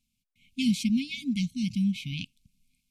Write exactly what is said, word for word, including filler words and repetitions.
要什么样的化妆水？